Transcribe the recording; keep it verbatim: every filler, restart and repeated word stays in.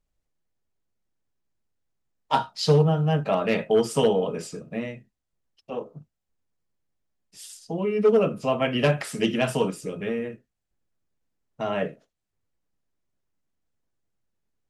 あ、湘南なんかはね、多そうですよね。そう、そういうところだとあんまりリラックスできなそうですよね。はい。